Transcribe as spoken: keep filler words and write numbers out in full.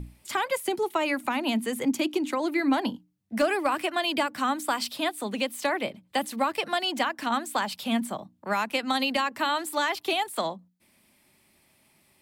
Time to simplify your finances and take control of your money. Go to rocketmoney.com slash cancel to get started. That's rocketmoney.com slash cancel. rocketmoney.com slash cancel.